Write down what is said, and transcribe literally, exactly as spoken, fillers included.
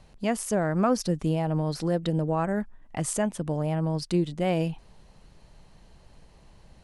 Yes, sir, most of the animals lived in the water, as sensible animals do today.